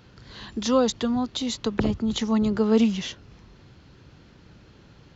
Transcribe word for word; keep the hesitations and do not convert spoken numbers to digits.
джой что молчишь что блядь ничего не говоришь